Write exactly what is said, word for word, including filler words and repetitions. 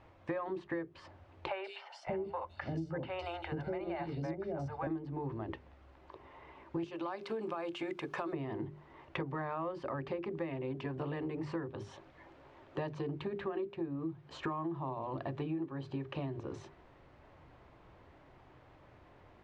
film strips, tapes, and books pertaining to the many aspects of the women's movement. We should like to invite you to come in to browse or take advantage of the lending service. That's in two twenty-two Strong Hall at the University of Kansas.